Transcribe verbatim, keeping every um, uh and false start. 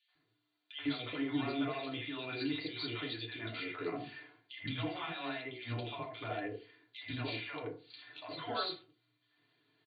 You know, play who doesn't bother me feeling underneath it, so things that do make crumb. If you don't highlight it, if you don't talk about it, if you don't show it. So of course,